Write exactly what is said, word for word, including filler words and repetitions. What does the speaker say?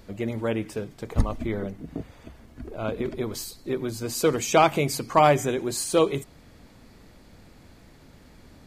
getting ready to, to come up here, and uh, it, it was it was this sort of shocking surprise that it was so. It,